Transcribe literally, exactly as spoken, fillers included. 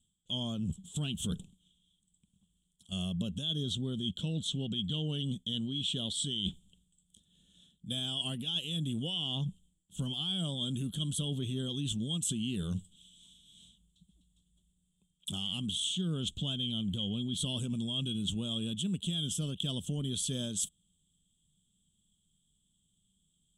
on Frankfurt. Uh, but that is where the Colts will be going, and we shall see. Now, our guy Andy Waugh from Ireland, who comes over here at least once a year, uh, I'm sure is planning on going. We saw him in London as well. Yeah, Jim McCann in Southern California says